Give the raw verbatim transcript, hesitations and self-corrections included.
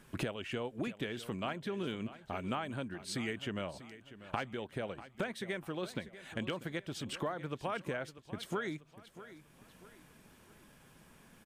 Kelly Show, weekdays from nine till noon on nine hundred C H M L. I'm Bill Kelly. Thanks again for listening. And don't forget to subscribe to the podcast. It's free.